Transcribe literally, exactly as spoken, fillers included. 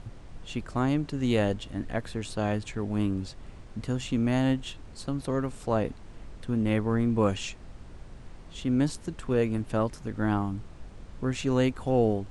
She climbed to the edge and exercised her wings until she managed some sort of flight to a neighboring bush. She missed the twig and fell to the ground, where she lay cold